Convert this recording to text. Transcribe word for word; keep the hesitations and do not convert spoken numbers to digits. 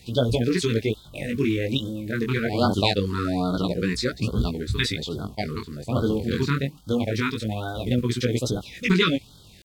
Insomma, insomma, trasmissione perché eh, pure lì in grande potere avevamo trovato una, una giornata per Venezia, sì, ascoltando questo, eh sì, adesso parlo, insomma, è stato importante, abbiamo appoggiato, insomma, vediamo un po' che succede questa sera. E parliamo